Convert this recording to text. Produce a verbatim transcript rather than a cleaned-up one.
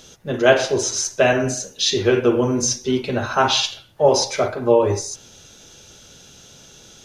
In a dreadful suspense, she heard the woman speak in a hushed, awestruck voice.